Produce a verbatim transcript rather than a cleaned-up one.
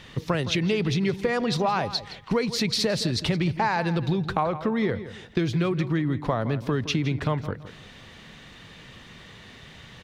Your friends, your neighbors, and your family's lives. Great successes can be had in the blue-collar career. There's no degree requirement for achieving comfort.